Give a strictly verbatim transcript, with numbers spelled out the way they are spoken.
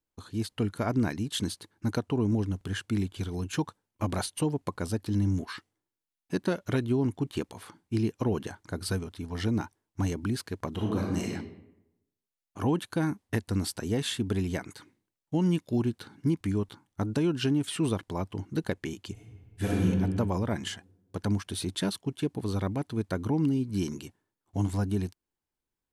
Есть только одна личность, на которую можно пришпилить ярлычок «образцово-показательный муж». Это Родион Кутепов, или Родя, как зовет его жена, моя близкая подруга Нея. Родька — это настоящий бриллиант. Он не курит, не пьет, отдает жене всю зарплату до копейки. Вернее, отдавал раньше, потому что сейчас Кутепов зарабатывает огромные деньги. Он владелец